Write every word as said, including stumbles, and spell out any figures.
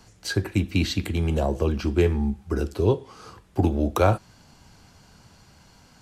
Sacrifici criminal del jovent bretó provocà